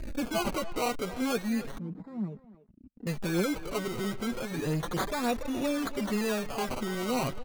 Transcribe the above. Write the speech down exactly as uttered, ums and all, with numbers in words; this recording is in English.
The longer possibility is the length of an infant of an age described and aims to be a possible walk.